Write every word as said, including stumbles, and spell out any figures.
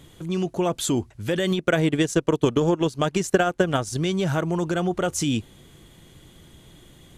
dopravnímu kolapsu. Vedení Prahy dva se proto dohodlo s magistrátem na změně harmonogramu prací.